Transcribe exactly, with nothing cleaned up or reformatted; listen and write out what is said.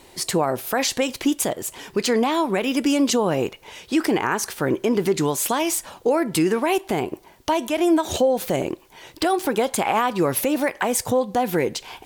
to our fresh-baked pizzas, which are now ready to be enjoyed. You can ask for an individual slice or do the right thing by getting the whole thing. Don't forget to add your favorite ice-cold beverage